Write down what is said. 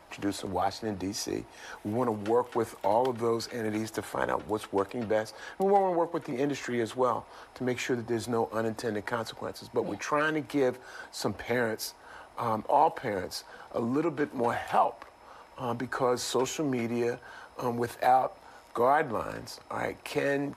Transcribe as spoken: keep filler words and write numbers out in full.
introduced in Washington, D C We want to work with all of those entities to find out what's working best. And we want to work with the industry as well to make sure that there's no unintended consequences. But we're trying to give some parents, um, all parents, a little bit more help uh, because social media, um, without guidelines, all right, can